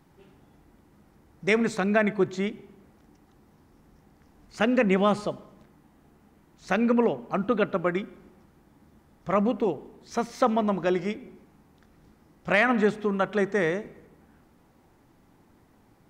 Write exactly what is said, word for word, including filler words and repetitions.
దేవుని సంఘానికి వచ్చి సంఘ నివాసం సంఘములో అంటుకట్టబడి ప్రభుతో సత్సంబంధం కలిగి ప్రయాణం చేస్తున్నట్లయితే